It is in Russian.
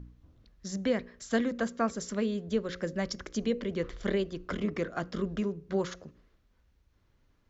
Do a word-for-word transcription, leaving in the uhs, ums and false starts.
сбер салют остался своей девушкой значит к тебе придет фредди крюгер отрубил бошку